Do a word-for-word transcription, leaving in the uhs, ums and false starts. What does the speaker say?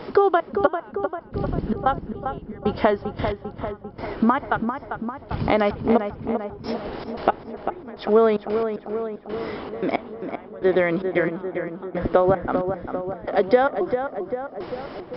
Go back, go back, go back, go back, go back, because because because my my my and I and I and I much willing willing willing whether they're in here and they're in they'll let a dub a dub a dub